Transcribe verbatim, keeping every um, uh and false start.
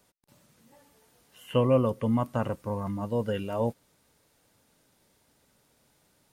Sólo el autómata reprogramado de Lao Pe.